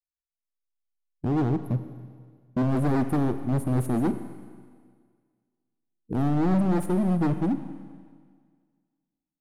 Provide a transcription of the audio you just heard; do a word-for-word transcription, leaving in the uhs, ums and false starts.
Ô, louco. Mas aí tu não foi sozinho? Eu não vou sozinho,